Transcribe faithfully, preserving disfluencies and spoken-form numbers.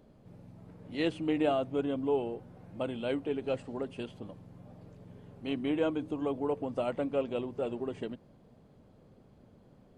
Yes media ఆధ్వర్యంలో మరి live telecast కూడా చేస్తున్నాం. మీ మీడియా మిత్రులకు కూడా కొంత ఆటంకాలు కలిగితే అది కూడా క్షమి